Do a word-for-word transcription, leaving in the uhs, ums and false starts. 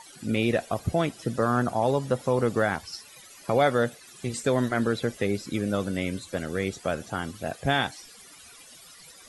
made a point to burn all of the photographs. However, he still remembers her face even though the name's been erased by the time that passed.